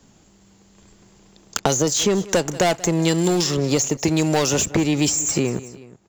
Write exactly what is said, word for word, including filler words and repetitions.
А зачем тогда ты мне нужен, если ты не можешь перевести?